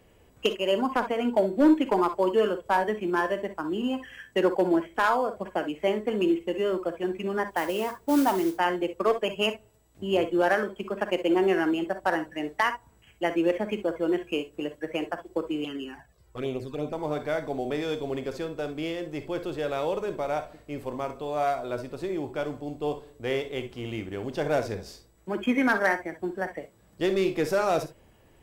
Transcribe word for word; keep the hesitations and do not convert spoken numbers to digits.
que queremos hacer en conjunto y con apoyo de los padres y madres de familia, pero como Estado de Costarricense, el Ministerio de Educación tiene una tarea fundamental de proteger y ayudar a los chicos a que tengan herramientas para enfrentar las diversas situaciones que, que les presenta su cotidianidad. Bueno, y nosotros estamos acá como medio de comunicación también dispuestos y a la orden para informar toda la situación y buscar un punto de equilibrio. Muchas gracias. Muchísimas gracias, un placer. Jamie Quesada.